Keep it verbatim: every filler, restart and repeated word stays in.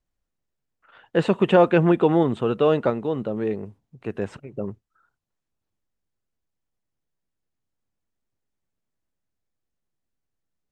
Eso he escuchado que es muy común, sobre todo en Cancún también, que te saltan.